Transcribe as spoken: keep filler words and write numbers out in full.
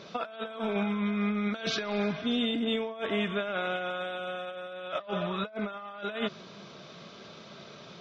لهم مشوا فيه وإذا أظلم عليهم